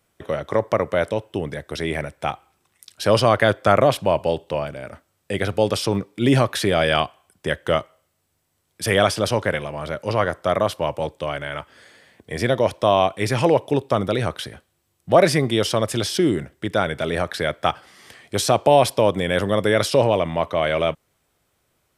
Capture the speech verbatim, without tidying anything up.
ja kroppa rupeaa tottuun, tiedätkö, siihen, että se osaa käyttää rasvaa polttoaineena, eikä se polta sun lihaksia ja, tiedätkö, se ei elä sillä sokerilla, vaan se osaa käyttää rasvaa polttoaineena, niin siinä kohtaa ei se halua kuluttaa niitä lihaksia. Varsinkin, jos sä annat sille syyn pitää niitä lihaksia, että jos sä paastoot, niin ei sun kannata jäädä sohvalle makaa ja ole